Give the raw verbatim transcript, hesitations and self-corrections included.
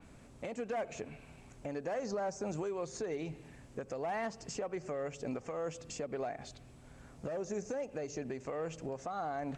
Introduction. In today's lessons we will see that the last shall be first and the first shall be last. Those who think they should be first will find